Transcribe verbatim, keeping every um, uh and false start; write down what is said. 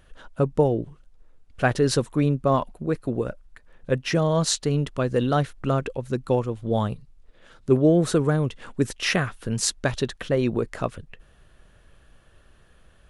a bowl, platters of green bark wickerwork, a jar stained by the lifeblood of the god of wine. The walls around with chaff and spattered clay were covered.